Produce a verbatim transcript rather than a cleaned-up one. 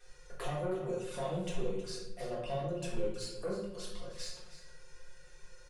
covered with fallen twigs, and upon the twigs earth was placed.